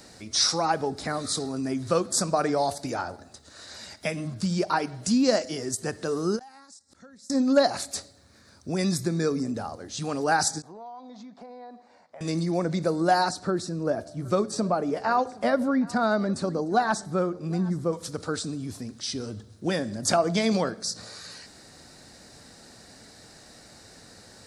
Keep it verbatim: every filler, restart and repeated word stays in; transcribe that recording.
a tribal council and they vote somebody off the island. And the idea is that the last person left wins the million dollars. You want to last as long as you can, and then you want to be the last person left. You vote somebody out every time until the last vote, and then you vote for the person that you think should win. That's how the game works.